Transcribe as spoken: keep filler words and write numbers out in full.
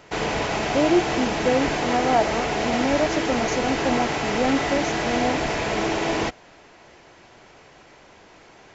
Eric y Dave Navarro primero se conocieron como estudiantes en el